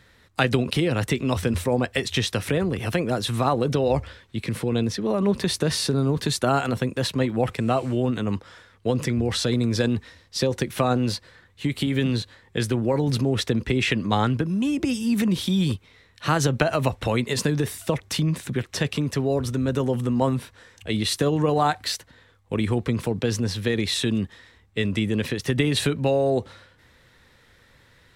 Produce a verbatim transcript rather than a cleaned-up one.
I don't care, I take nothing from it, it's just a friendly. I think that's valid. Or you can phone in and say, well, I noticed this and I noticed that, and I think this might work and that won't, and I'm wanting more signings in. Celtic fans, Hugh Keevins is the world's most impatient man, but maybe even he has a bit of a point. It's now the thirteenth, we're ticking towards the middle of the month. Are you still relaxed, or are you hoping for business very soon indeed? And if it's today's football,